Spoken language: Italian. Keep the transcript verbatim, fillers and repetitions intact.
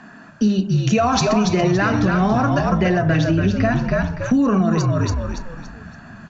I chiostri del lato nord della basilica furono restaurati.